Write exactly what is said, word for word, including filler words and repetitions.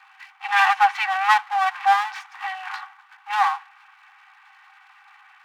you know, as I say, not more advanced and, yeah.